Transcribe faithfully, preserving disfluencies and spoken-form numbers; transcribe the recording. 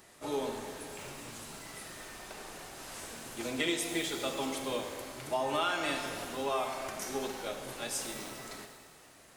Евангелист пишет о том, что волнами была лодка носима.